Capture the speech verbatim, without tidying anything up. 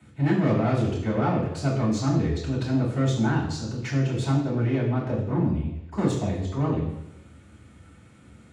He never allows her to go out except on Sundays to attend the first Mass at the Church of Santa Maria Mater Domini, close by his dwelling.